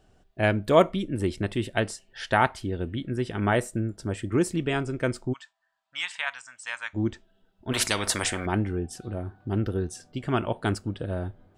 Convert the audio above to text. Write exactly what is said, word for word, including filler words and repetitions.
Ähm, dort bieten sich natürlich als Starttiere, bieten sich am meisten, zum Beispiel Grizzlybären sind ganz gut, Nilpferde sind sehr, sehr gut und ich glaube zum Beispiel Mandrills oder Mandrills, die kann man auch ganz gut äh,